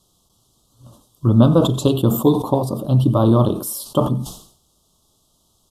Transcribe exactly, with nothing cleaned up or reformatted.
Remember to take your full course of antibiotics. Stopping